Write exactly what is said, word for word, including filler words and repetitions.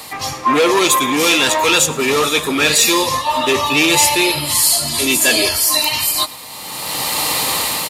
Luego estudió en la Escuela Superior de Comercio de Trieste, en Italia.